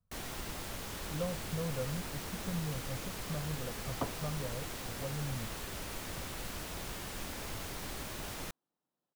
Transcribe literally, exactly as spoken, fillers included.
Lord Snowdon est soutenu en tant qu'ex-mari de la princesse Margaret au Royaume-Uni.